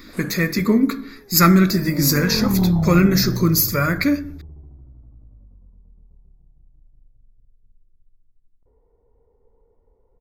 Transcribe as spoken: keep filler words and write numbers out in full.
Betätigung sammelte die Gesellschaft polnische Kunstwerke